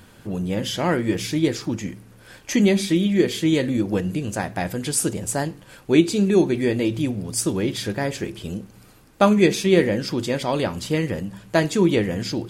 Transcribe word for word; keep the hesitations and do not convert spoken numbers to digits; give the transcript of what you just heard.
五年十二月失业数据，去年十一月失业率稳定在 百分之四点三， 为近六个月内第五次维持该水平。当月失业人数减少两千人，但就业人数